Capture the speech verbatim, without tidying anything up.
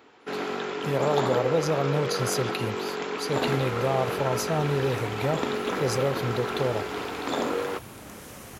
Yeɣra deg uɣerbaz aɣelnaw n tsenselkimt, sakin yedda ɣer Fransa armi d-iheyya tazrawt n Doktora.